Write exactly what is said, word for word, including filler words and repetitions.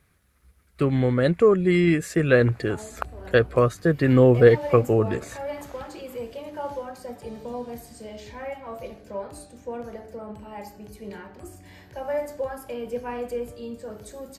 Dum momento li silentis, kaj poste denove ekparolis. Covalent bond is a chemical bond that involves the sharing of electrons to form electron pairs between atoms. Covalent bonds are divided into two